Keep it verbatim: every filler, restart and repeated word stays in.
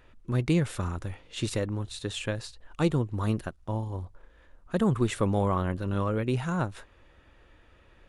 "My dear father," she said, much distressed, "I don't mind at all. I don't wish for more honour than I already have."